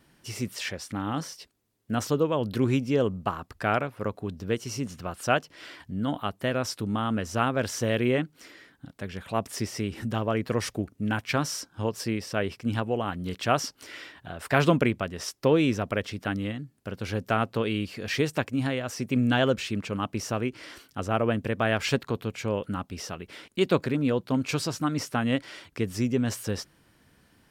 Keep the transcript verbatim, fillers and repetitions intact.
dvetisícšestnásť, nasledoval druhý diel Bábkar v roku dvetisícdvadsať, no a teraz tu máme záver série, takže chlapci si dávali trošku na čas, hoci sa ich kniha volá Nečas. V každom prípade stojí za prečítanie, pretože táto ich šiesta kniha je asi tým najlepším, čo napísali a zároveň prepája všetko to, čo napísali. Je to krimi o tom, čo sa s nami stane, keď zídeme z cesty.